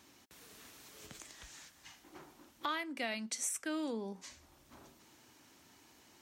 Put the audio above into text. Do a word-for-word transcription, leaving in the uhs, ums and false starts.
I'm going to school.